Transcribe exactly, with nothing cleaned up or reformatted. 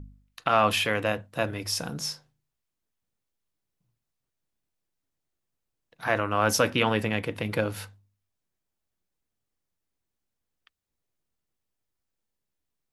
Oh, sure, that that makes sense. I don't know. That's like the only thing I could think of.